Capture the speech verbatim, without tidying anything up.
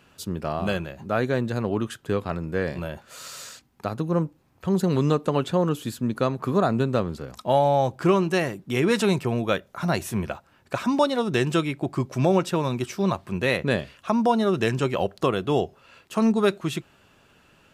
습니다. 네네. 나이가 이제 한 오륙십 되어 가는데 네. 나도 그럼 평생 못 넣었던 걸 채워넣을 수 있습니까? 하면 그건 안 된다면서요. 어, 그런데 예외적인 경우가 하나 있습니다. 그러니까 한 번이라도 낸 적이 있고 그 구멍을 채워넣는 게 추후 납부인데 네. 한 번이라도 낸 적이 없더라도 천구백구십